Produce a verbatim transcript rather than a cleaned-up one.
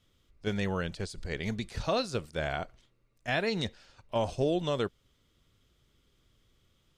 than they were anticipating. And because of that, adding a whole nother